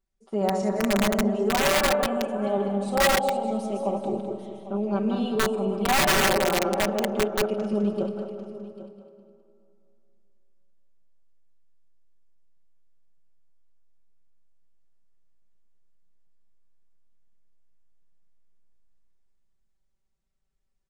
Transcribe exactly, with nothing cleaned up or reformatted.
este, hacer de manera individual, tienes que tener algún socio, no sé, con tu, algún amigo, familiar, o guardarte tu paquete solito.